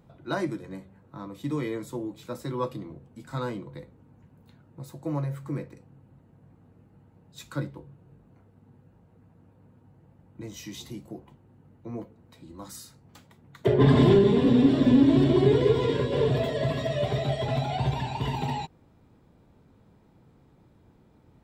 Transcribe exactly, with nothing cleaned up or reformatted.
ライブでね、あのひどい演奏を聴かせるわけにもいかないので、まあ、そこもね含めてしっかりと練習していこうと思っています。